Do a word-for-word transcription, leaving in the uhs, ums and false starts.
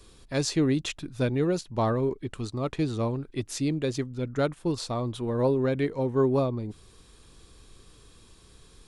As he reached the nearest burrow, it was not his own. It seemed as if the dreadful sounds were already overwhelming.